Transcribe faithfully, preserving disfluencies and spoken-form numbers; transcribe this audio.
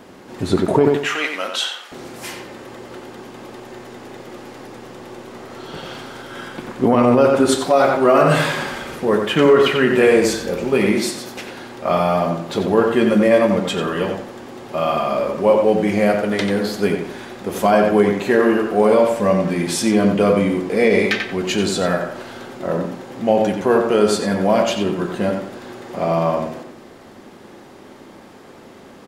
is a quick treatment we want to let this clock run for two or three days at least um, to work in the nanomaterial. Uh, what will be happening is the the five-way carrier oil from the C M W A, which is our, our multi-purpose and watch lubricant, um,